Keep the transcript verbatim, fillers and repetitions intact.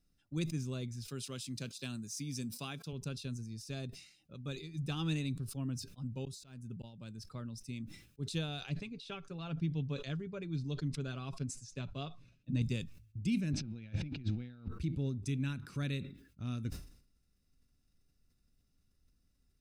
with his legs, his first rushing touchdown of the season, five total touchdowns, as you said, but it was dominating performance on both sides of the ball by this Cardinals team, which uh, I think it shocked a lot of people, but everybody was looking for that offense to step up, and they did. Defensively, I think, is where people did not credit uh, the